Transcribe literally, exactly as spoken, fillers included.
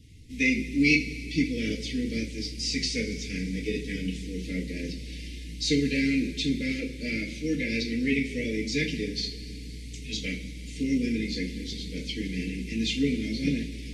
They weed people out through about the sixth, seventh time, and they get it down to four or five guys. So we're down to about uh, four guys, and I'm reading for all the executives. There's about four women executives, there's about three men in, in this room, and I was on it.